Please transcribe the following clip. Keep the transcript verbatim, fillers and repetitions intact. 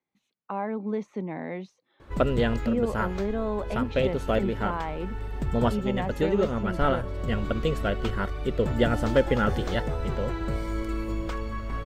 our listeners yang terbesar sampai itu slightly hard. Mau masukin yang kecil juga nggak masalah, yang penting slightly hard itu, jangan sampai penalti ya itu.